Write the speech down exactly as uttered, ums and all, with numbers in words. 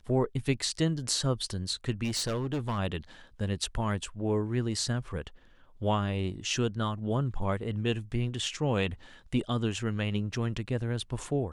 For if extended substance could be so divided that its parts were really separate, why should not one part admit of being destroyed, the others remaining joined together as before?